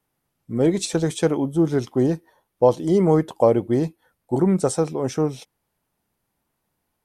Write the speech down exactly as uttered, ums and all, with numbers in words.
Мэргэч төлгөчөөр үзүүлэлгүй бол ийм үед горьгүй, гүрэм засал уншууллыг